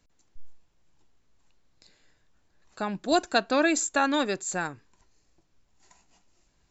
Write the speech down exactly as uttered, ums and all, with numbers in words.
компот который становится